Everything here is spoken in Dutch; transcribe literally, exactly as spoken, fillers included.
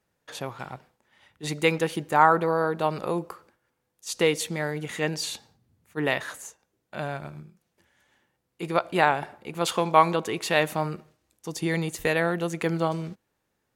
zou gaan. Dus ik denk dat je daardoor dan ook steeds meer je grens verlegt. Uh, ik, wa- ja, ik was gewoon bang dat ik zei van tot hier niet verder, dat ik hem dan